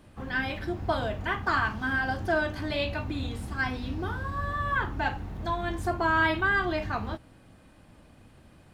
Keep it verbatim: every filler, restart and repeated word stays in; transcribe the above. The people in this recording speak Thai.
คุณไอซ์คือเปิดหน้าต่างมาแล้วเจอทะเลกระบี่ใสมากแบบนอนสบายมากเลยค่ะเมื่อ